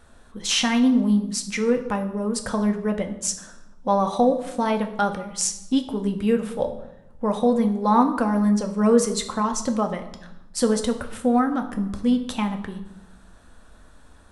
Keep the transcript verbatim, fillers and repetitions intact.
with shining wings drew it by rose-colored ribbons, while a whole flight of others, equally beautiful, were holding long garlands of roses crossed above it, so as to form a complete canopy.